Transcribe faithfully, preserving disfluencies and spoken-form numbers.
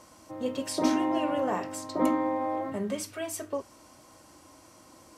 yet extremely relaxed, and this principle